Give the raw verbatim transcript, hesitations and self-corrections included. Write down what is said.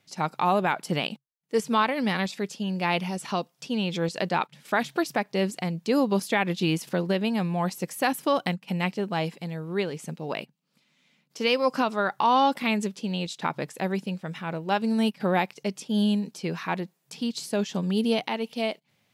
to talk all about today. This Modern Manners for Teen guide has helped teenagers adopt fresh perspectives and doable strategies for living a more successful and connected life in a really simple way. Today, we'll cover all kinds of teenage topics, everything from how to lovingly correct a teen to how to teach social media etiquette,